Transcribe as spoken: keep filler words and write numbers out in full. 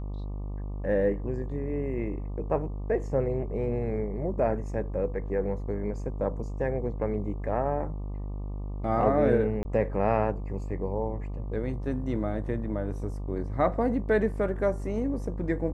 É, inclusive, eu tava pensando em, em mudar de setup aqui, algumas coisas no meu setup. Você tem alguma coisa pra me indicar? Ah, é. Algum teclado que você gosta? Eu entendo demais, entendo demais dessas coisas. Rapaz, de periférico assim, você podia comprar